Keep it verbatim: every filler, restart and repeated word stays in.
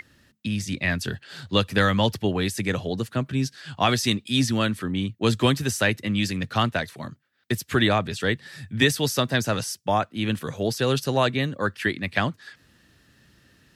Easy answer. Look, there are multiple ways to get a hold of companies. Obviously, an easy one for me was going to the site and using the contact form. It's pretty obvious, right? This will sometimes have a spot even for wholesalers to log in or create an account.